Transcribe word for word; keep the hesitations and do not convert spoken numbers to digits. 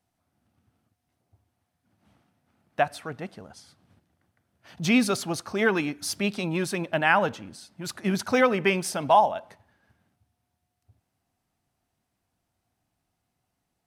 That's ridiculous. Jesus was clearly speaking using analogies. He was, he was clearly being symbolic.